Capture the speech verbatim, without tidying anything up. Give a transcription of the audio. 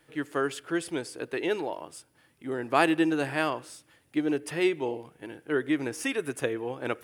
Your first Christmas at the in-laws. You were invited into the house, given a table, and a, or given a seat at the table and a